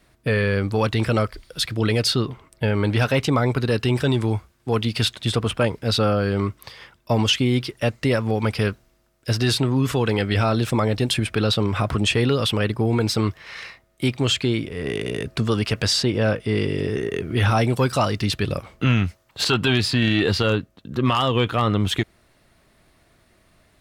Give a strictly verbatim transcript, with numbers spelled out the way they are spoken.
øh, hvor Adinkra nok skal bruge længere tid. Øh, men vi har rigtig mange på det der Adinkra-niveau, hvor de, kan, de står på spring. Altså, øh, og måske ikke er der, hvor man kan... Altså det er sådan en udfordring, at vi har lidt for mange af den type spillere, som har potentialet og som er rigtig gode, men som ikke måske, øh, du ved, vi kan basere... Øh, vi har ikke en ryggrad i de spillere. Mm. Så det vil sige, altså, det er meget ryggraden, der måske